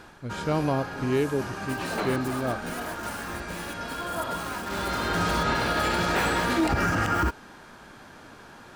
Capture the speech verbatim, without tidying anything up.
I shall not be able to keep standing up.